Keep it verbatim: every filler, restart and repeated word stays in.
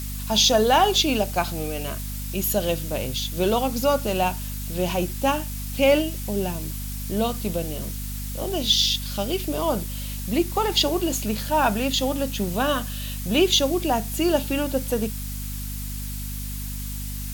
השלל שילקח ממנה יישרף באש. ולא רק זאת, אלא והייתה תל עולם, לא תיבנר. עונש חריף מאוד. בלי כל אפשרות לסליחה, בלי אפשרות לתשובה, בלי אפשרות להציל אפילו את הצדיק.